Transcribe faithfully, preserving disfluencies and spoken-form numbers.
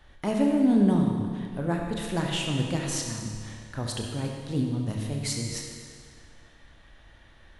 Ever and anon, a rapid flash from the gas lamp cast a bright gleam on their faces.